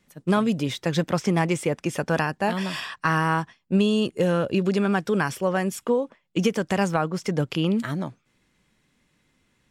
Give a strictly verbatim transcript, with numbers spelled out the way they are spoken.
No vidíš, takže proste na desiatky sa to ráta. Áno. A my uh, ju budeme mať tu na Slovensku. Ide to teraz v auguste do kín. Áno.